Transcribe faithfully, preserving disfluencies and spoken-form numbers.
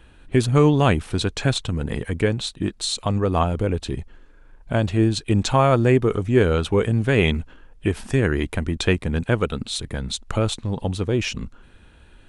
His whole life is a testimony against its unreliability, and his entire labour of years were in vain if theory can be taken in evidence against personal observation.